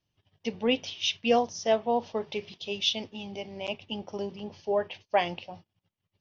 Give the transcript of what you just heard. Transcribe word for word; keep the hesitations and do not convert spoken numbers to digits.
The British built several fortifications in the neck including Fort Franklin.